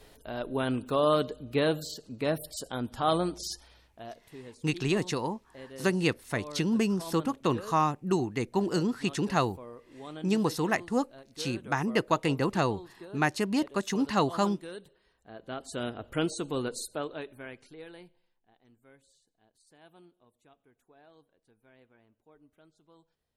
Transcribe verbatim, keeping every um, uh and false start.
uh, when God gives gifts and talents. Nghịch lý ở chỗ, doanh nghiệp phải chứng minh số thuốc tồn kho đủ để cung ứng khi trúng thầu. Nhưng một số loại thuốc chỉ bán được qua kênh đấu thầu mà chưa biết có trúng thầu không.